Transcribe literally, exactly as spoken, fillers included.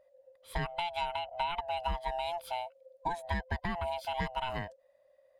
ਸਾਡੀ ਜਿਹੜੀ ਡੇਢ ਬੀਘਾ ਜ਼ਮੀਨ ਸੀ ਉਸ ਦਾ ਪਤਾ ਨਹੀਂ ਸੀ ਲੱਗ ਰਿਹਾ।